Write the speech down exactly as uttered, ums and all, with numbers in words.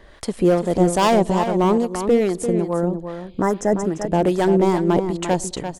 To feel that as I have had a long experience in the world, my judgment about a young man might be trusted.